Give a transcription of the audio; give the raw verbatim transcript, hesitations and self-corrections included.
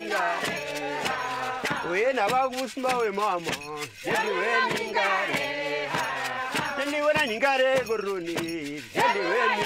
Wena bakusimba we mama. Jeli we ningare. Jeli we ningare goroni. Jeli we